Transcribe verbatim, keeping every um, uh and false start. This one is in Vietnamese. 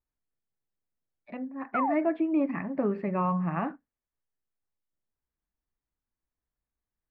Em th- em thấy có chuyến đi thẳng từ Sài Gòn hả?